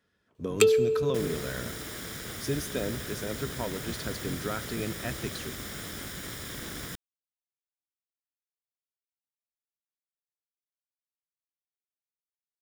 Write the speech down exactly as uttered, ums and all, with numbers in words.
Bones from the colonial era. Since then, this anthropologist has been drafting an ethics report.